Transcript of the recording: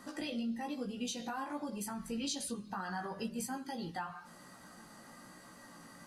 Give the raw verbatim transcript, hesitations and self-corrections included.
inoltre l'incarico di viceparroco di San Felice sul Panaro e di Santa Rita.